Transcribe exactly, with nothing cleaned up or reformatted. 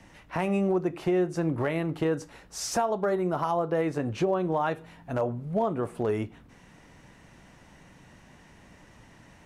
hanging with the kids and grandkids, celebrating the holidays, enjoying life, and a wonderfully